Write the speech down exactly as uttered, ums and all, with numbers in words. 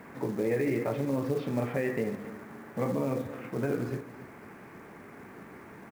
كوبايه يا ريت عشان ما نوصلش لمرحله تاني. ربنا يستر وده